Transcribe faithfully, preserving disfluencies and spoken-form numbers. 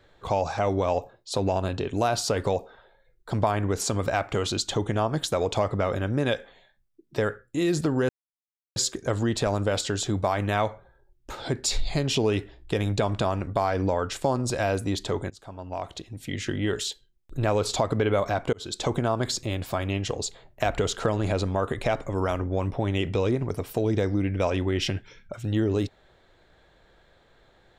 Recall how well Solana did last cycle, combined with some of Aptos's tokenomics that we'll talk about in a minute, there is the risk of retail investors who buy now potentially getting dumped on by large funds as these tokens come unlocked in future years. Now let's talk a bit about Aptos's tokenomics and financials. Aptos currently has a market cap of around one point eight billion dollars with a fully diluted valuation of nearly